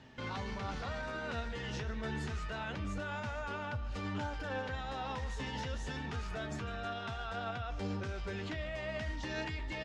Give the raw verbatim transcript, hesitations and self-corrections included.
Алматы мен жүрмін сізді аңсап, атырау сен жүрсің бізді аңсап, өпілген